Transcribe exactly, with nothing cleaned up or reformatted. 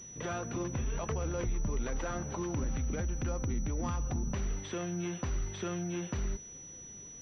Jago, ọpọlọ Igbo like Zanku. When the gbedu drop, baby, waku. Sonye, sonye.